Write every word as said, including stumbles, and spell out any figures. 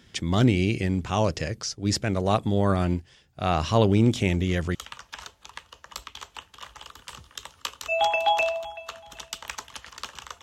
money in politics. We spend a lot more on uh, Halloween candy every